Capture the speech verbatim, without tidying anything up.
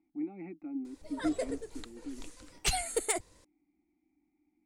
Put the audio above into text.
When I had done this,